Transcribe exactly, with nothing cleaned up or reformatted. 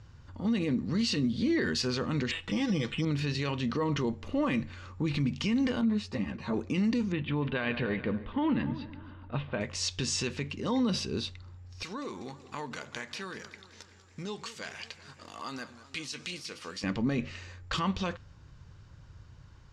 Only in recent years has our understanding of human physiology grown to a point where we can begin to understand how individual dietary components affect specific illnesses through our gut bacteria. Milk fat on that piece of pizza, for example, may complex